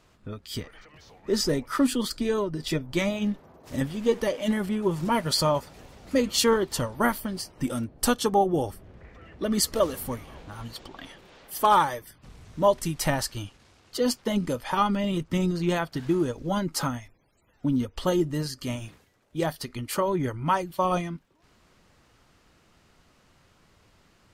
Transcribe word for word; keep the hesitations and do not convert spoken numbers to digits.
Okay, this is a crucial skill that you've gained, and if you get that interview with Microsoft, make sure to reference the untouchable wolf. Let me spell it for you. Nah, I'm just playing. Five, multitasking. Just think of how many things you have to do at one time when you play this game. You have to control your mic volume,